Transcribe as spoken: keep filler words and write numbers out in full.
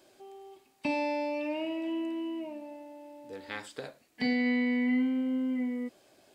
then half step.